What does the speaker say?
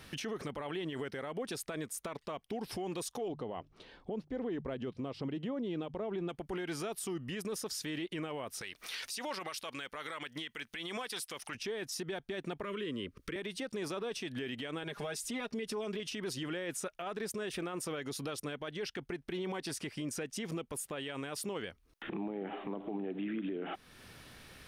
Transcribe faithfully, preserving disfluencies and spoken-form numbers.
Ключевых направлений в этой работе станет стартап-тур фонда Сколково. Он впервые пройдет в нашем регионе и направлен на популяризацию бизнеса в сфере инноваций. Всего же масштабная программа Дней предпринимательства включает в себя пять направлений. Приоритетной задачей для региональных властей, отметил Андрей Чибис, является адресная финансовая государственная поддержка предпринимательских инициатив на постоянной основе. Мы, напомню, объявили